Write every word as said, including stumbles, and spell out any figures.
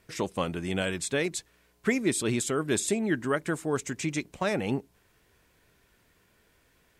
Fund of the United States. Previously, he served as Senior Director for Strategic Planning